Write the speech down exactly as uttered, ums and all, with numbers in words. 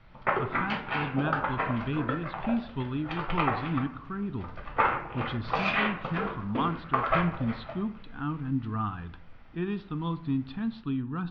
A fat, phlegmatic-looking baby is peacefully reposing in a cradle, which is simply half a monster pumpkin scooped out and dried. It is the most intensely restful